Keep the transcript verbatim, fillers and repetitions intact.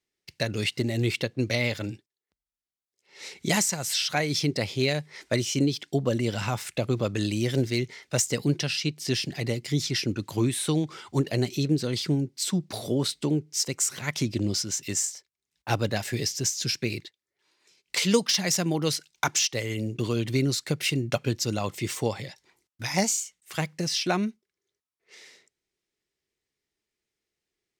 dadurch den ernüchterten Bären. Yassas, schreie ich hinterher, weil ich sie nicht oberlehrerhaft darüber belehren will, was der Unterschied zwischen einer griechischen Begrüßung und einer ebensolchen Zuprostung zwecks Raki-Genusses ist. Aber dafür ist es zu spät. Klugscheißer-Modus abstellen, brüllt Venusköpfchen doppelt so laut wie vorher. Was? Fragt das Schlamm.